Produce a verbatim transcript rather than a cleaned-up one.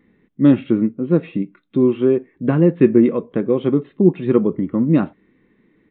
mężczyzn ze wsi, którzy dalecy byli od tego, żeby współczuć robotnikom w miastach.